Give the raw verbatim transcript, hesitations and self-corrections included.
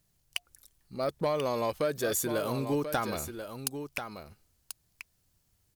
Mekpɔ lɔlɔ̃ ƒe dzesi le ŋgó tame.